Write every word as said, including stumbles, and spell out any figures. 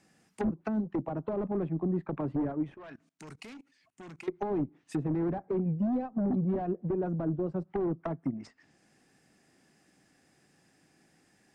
importante para toda la población con discapacidad visual. ¿Por qué? Porque hoy se celebra el Día Mundial de las Baldosas Podotáctiles.